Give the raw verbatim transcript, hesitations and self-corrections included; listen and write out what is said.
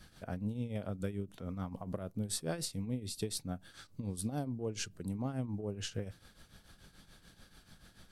Они отдают нам обратную связь, и мы, естественно, ну, знаем больше, понимаем больше.